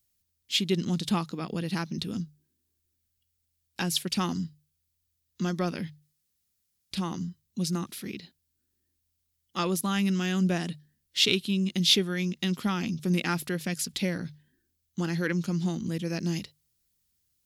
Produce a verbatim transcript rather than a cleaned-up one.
She didn't want to talk about what had happened to him. As for Tom, my brother, Tom was not freed. I was lying in my own bed, shaking and shivering and crying from the after effects of terror, when I heard him come home later that night.